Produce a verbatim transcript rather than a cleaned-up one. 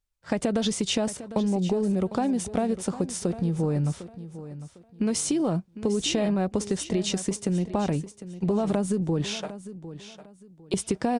Хотя даже сейчас Хотя даже он мог сейчас голыми руками справиться хоть с сотней воинов. Но сила, получаемая после встречи с истинной парой, была в разы больше. Истекая